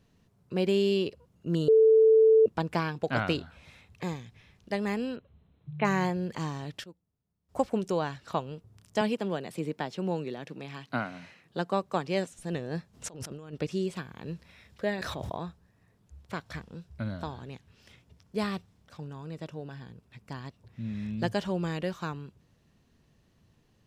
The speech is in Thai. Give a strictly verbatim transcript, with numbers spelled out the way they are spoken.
ไม่ได้มีปานกลางปกติอ่าดังนั้นการอ่าถูกควบคุมตัวของเจ้าหน้าที่ตำรวจเนี่ยสี่สิบแปดชั่วโมงอยู่แล้วถูกไหมคะอ่าแล้วก็ก่อนที่จะเสนอส่งสำนวนไปที่ศาลเพื่อขอฝากขังต่อเนี่ยญาติของน้องเนี่ยจะโทรมาหาการ์ดแล้วก็โทรมาด้วยความ